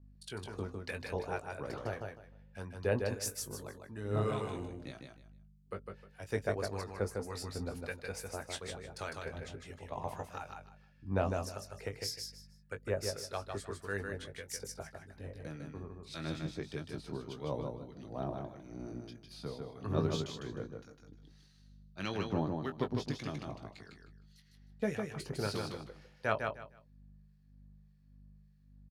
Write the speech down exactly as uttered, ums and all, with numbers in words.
to include dental at that time. And dentists were like, no. Yeah. But, but I think that was more because there wasn't enough dentists actually at the time to actually be able to offer that. No, no, that's not the case. But yes, yes doctors were very much against it back in the day. And, mm-hmm. and as you say, dentists were as well, they wouldn't allow it. And so, mm-hmm. another story that, that, that, that I know we're going, we're, but we're sticking on topic here. Yeah, yeah, yeah, we're sticking on topic. Now, now